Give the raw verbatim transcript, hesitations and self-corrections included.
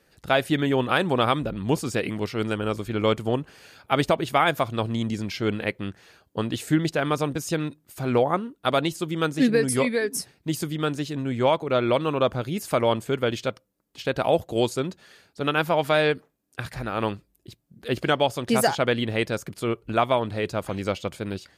drei, vier Millionen Einwohner haben, dann muss es ja irgendwo schön sein, wenn da so viele Leute wohnen. Aber ich glaube, ich war einfach noch nie in diesen schönen Ecken. Und ich fühle mich da immer so ein bisschen verloren, aber nicht so, wie man sich übelst, in New York, übelst. nicht so, wie man sich in New York oder London oder Paris verloren fühlt, weil die Stadt, Städte auch groß sind, sondern einfach auch, weil, ach, keine Ahnung. Ich, ich bin aber auch so ein klassischer Berlin-Hater. Es gibt so Lover und Hater von dieser Stadt, finde ich.